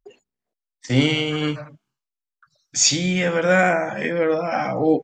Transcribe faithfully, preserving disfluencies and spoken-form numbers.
Sí, sí, es verdad, es verdad.